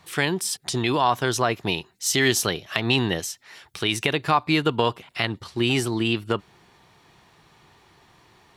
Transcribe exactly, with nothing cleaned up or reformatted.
Friends, to new authors like me, seriously, I mean this. Please get a copy of the book and please leave the